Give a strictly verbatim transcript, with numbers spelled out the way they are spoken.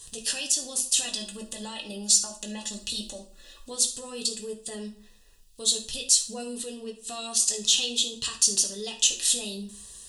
The crater was threaded with the lightnings of the Metal People, was broidered with them, was a pit woven with vast and changing patterns of electric flame.